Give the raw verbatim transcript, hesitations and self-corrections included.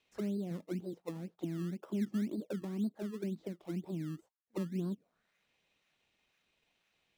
Trio and his wife and the Clinton and Obama presidential campaigns was not